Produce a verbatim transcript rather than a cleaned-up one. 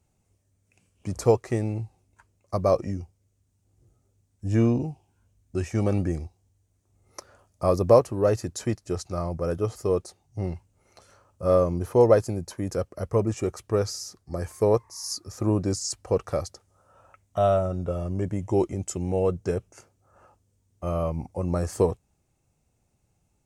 be talking about you. You, the human being. I was about to write a tweet just now, but I just thought, hmm, um, before writing the tweet, I, I probably should express my thoughts through this podcast and uh, maybe go into more depth um, on my thoughts.